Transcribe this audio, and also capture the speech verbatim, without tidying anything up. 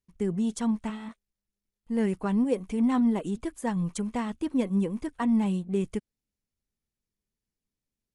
từ bi trong ta. Lời quán nguyện thứ năm là ý thức rằng chúng ta tiếp nhận những thức ăn này để thực